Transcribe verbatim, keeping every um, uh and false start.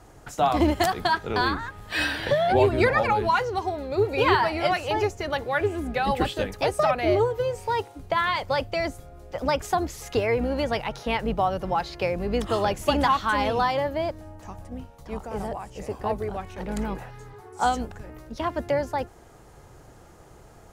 Stop. Like, literally. Like, you, you're not gonna watch the whole movie, yeah, but you're like, like interested, like where does this go? What's the twist it's like on it? Movies like that, like there's like some scary movies, like I can't be bothered to watch scary movies, but like seeing but the highlight of it. Talk to me. Talk, you gotta that, watch it. Is it good? I'll rewatch it. I don't know. Um, so good. Yeah, but there's like